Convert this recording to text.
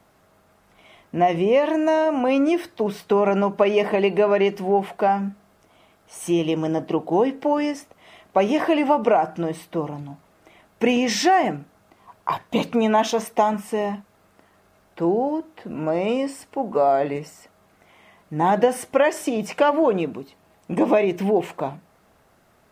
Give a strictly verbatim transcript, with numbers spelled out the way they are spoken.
«Наверное, мы не в ту сторону поехали», — говорит Вовка. Сели мы на другой поезд, поехали в обратную сторону. Приезжаем, опять не наша станция. Тут мы испугались. «Надо спросить кого-нибудь», — говорит Вовка.